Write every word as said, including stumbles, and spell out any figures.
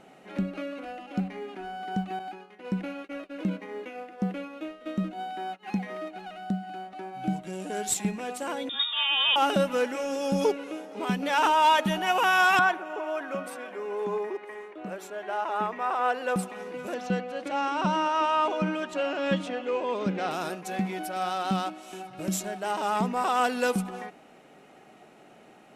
ሞገድ ሲመታኝ አበሉ ማን ያድነዋል ሁሉም ሲሉ በሰላም አለፍ በጸጥታ ሁሉ ተችሎ ላንተ ጌታ በሰላም አለፍ